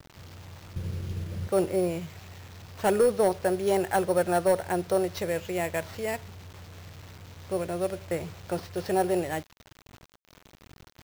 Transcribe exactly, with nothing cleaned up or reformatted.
Con, eh, saludo también al gobernador Antonio Echeverría García, gobernador de, constitucional de Nayarit.